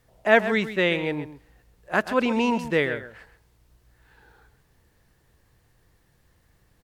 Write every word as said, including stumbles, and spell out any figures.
everything, and that's what he means there.